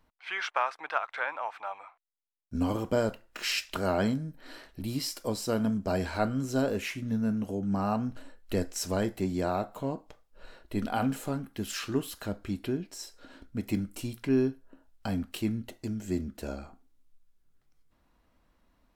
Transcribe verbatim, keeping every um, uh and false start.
Viel Spaß mit der aktuellen Aufnahme. Norbert Gstrein liest aus seinem bei Hansa erschienenen Roman Der zweite Jakob den Anfang des Schlusskapitels mit dem Titel Ein Kind im Winter.